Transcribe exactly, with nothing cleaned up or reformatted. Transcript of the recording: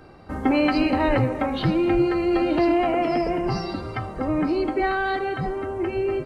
मेरी हर खुशी है तू ही प्यार तू ही